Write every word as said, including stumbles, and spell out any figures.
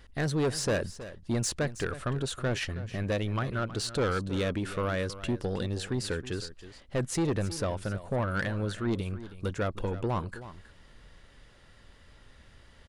As we have said, the inspector, from discretion, and that he might not disturb the Abbé Faria's pupil in his researches, had seated himself in a corner and was reading Le Drapeau Blanc.